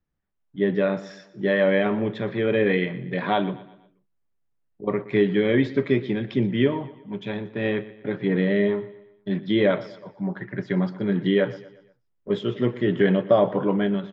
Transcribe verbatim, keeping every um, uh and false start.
y ellas ya había mucha fiebre de, de Halo. Porque yo he visto que aquí en el Quindío mucha gente prefiere el Gears o como que creció más con el Gears. O eso es lo que yo he notado por lo menos.